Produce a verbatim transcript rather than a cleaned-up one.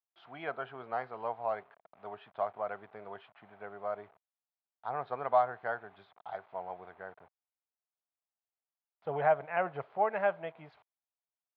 sweet. I thought she was nice. I love how, like, the way she talked about everything, the way she treated everybody. I don't know, something about her character, just, I fell in love with her character. So we have an average of four and a half Nickies,